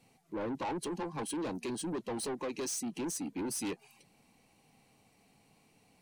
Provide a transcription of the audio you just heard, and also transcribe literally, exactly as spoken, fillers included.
兩黨總統候選人競選活動數據嘅事件時表示，